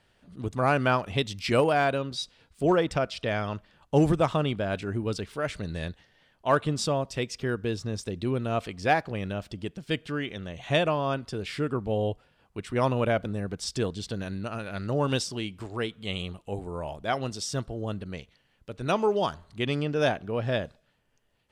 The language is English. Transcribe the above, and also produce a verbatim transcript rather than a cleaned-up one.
with Ryan Mount hits Joe Adams for a touchdown over the Honey Badger, who was a freshman then. Arkansas takes care of business. They do enough, exactly enough to get the victory, and they head on to the Sugar Bowl, which we all know what happened there, but still just an, an enormously great game overall. That one's a simple one to me. But the number one, getting into that, go ahead.